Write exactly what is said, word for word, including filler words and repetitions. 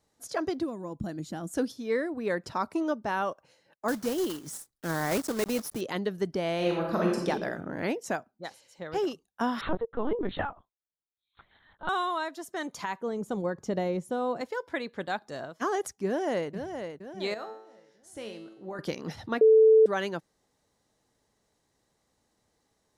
Let's jump into a role play, Michelle. So here we are talking about our days. All right. So maybe it's the end of the day and we're coming together. All right. So yes, here we hey, go. Uh, how's it going, Michelle? Oh, I've just been tackling some work today, so I feel pretty productive. Oh, that's good. Good. good. You? Same. Working. My running a